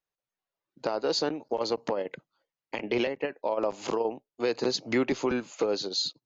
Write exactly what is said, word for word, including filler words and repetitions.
The other son was a poet, and delighted all of Rome with his beautiful verses.